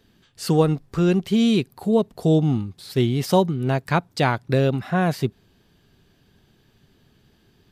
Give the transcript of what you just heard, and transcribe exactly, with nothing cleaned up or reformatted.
ส่วนพื้นที่ควบคุมสีส้มนะครับจากเดิมห้าสิบ